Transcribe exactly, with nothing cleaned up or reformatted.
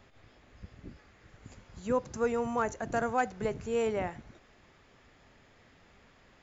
еб твою мать оторвать блядь ляля